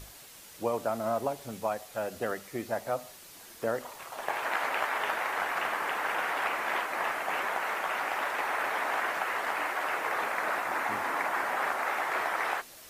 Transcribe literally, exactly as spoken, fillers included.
Well done, and I'd like to invite uh, Derek Cusack up. Derek.